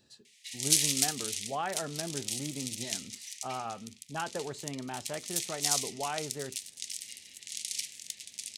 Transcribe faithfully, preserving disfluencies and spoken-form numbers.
losing members. Why are members leaving gyms? Um, not that we're seeing a mass exodus right now, but why is there